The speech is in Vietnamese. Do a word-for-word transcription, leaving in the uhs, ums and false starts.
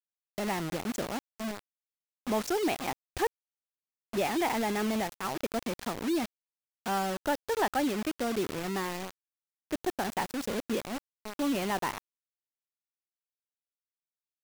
để làm giãn sữa. Một số mẹ thích giãn ra L năm L sáu thì có thể thử nha. Ờ, có, tức là có những cái cơ địa mà kích thích phản xạ xuống sữa dễ, có nghĩa là bạn